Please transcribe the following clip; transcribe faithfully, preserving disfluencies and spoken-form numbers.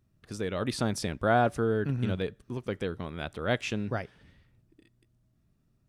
because they had already signed Sam Bradford. Mm-hmm. You know, they looked like they were going in that direction. Right.